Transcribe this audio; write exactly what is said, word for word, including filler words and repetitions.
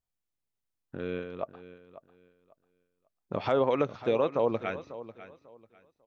آه لا. لو حابب اقول لك اختيارات اقول لك عادي.